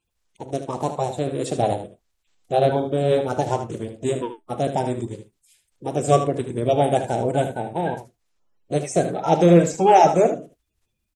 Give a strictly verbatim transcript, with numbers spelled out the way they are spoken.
আপনার মাথার পাশে এসে দাঁড়াবে, দাঁড়ায় বলবে মাথায় হাত দিবে, দিয়ে মাথায় পানি দিবে, মাথায় জল পটে দিবে, বাবা এটা খা ওটা খা। হ্যাঁ দেখছেন, আদরের সময় আদর,